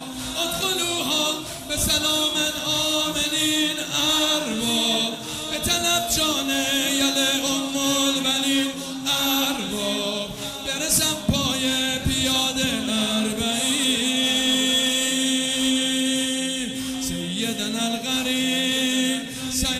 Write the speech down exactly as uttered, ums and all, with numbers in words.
ادخلوها بسلام آمنین ارباب بطلب جانه یل ام البنین ارباب برسم پای پیاده اربعین سیدنا الغریب